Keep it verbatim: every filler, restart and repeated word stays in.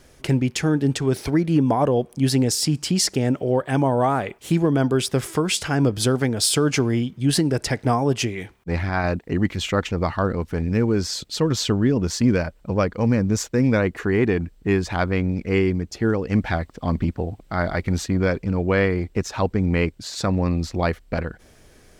can be turned into a three D model using a C T scan or M R I. He remembers the first time observing a surgery using the technology. They had a reconstruction of the heart open, and it was sort of surreal to see that. Of like, oh man, this thing that I created is having a material impact on people. I, I can see that in a way it's helping make someone's life better.